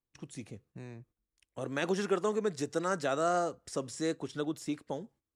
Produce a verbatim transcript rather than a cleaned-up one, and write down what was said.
कुछ सीखें। और मैं कोशिश करता हूँ कि मैं जितना ज़्यादा सबसे कुछ ना कुछ सीख पाऊँ